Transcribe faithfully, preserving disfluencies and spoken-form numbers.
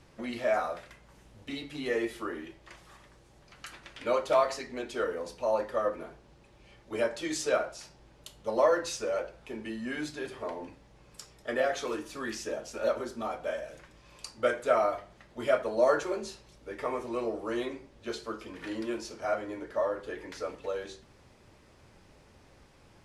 We have B P A-free, no toxic materials, polycarbonate. We have two sets. The large set can be used at home, and actually three sets. That was my bad. But uh, we have the large ones. They come with a little ring just for convenience of having in the car, taking someplace.